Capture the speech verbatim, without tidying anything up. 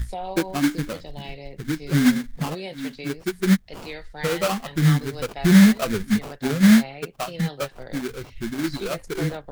So super delighted to reintroduce a dear friend and Hollywood veteran here with us today, Tina Lifford. She has played over